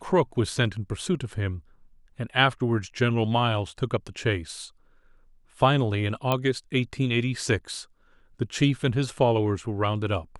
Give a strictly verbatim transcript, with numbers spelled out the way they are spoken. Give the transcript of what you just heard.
Crook was sent in pursuit of him, and afterwards General Miles took up the chase. Finally, in August eighteen eighty-six, the chief and his followers were rounded up.